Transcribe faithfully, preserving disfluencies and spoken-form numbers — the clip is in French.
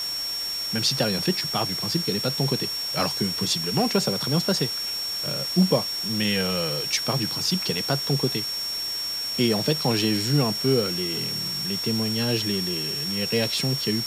Même si t'as rien fait, tu pars du principe qu'elle est pas de ton côté. Alors que possiblement, tu vois, ça va très bien se passer. Euh, ou pas. Mais euh, tu pars du principe qu'elle est pas de ton côté. Et en fait, quand j'ai vu un peu les, les témoignages, les, les, les réactions qu'il y a eu